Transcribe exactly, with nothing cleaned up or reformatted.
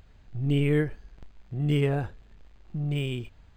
near, near, knee.